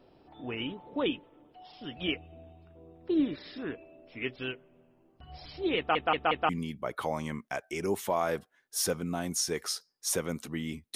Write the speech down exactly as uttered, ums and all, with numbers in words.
为会事业，必是觉知。谢大大大大。You need by calling him at eight oh five, seven nine six, seven three